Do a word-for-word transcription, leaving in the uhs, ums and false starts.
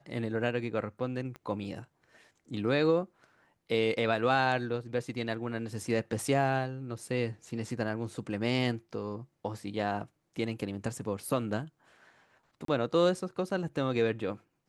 en el horario que corresponden comida. Y luego eh, evaluarlos, ver si tienen alguna necesidad especial, no sé, si necesitan algún suplemento o si ya tienen que alimentarse por sonda. Bueno, todas esas cosas las tengo que ver yo.